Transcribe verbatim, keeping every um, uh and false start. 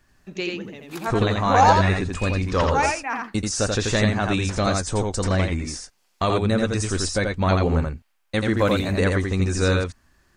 date with him. You have Fully High donated twenty dollars. Right now. It's such a shame how these guys talk to ladies. I would never disrespect my woman. Everybody and everything deserves